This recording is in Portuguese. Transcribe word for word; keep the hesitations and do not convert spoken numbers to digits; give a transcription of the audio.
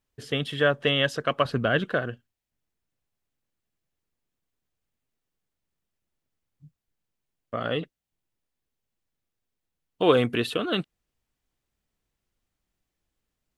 Recente já tem essa capacidade, cara? Vai. Pô, é impressionante.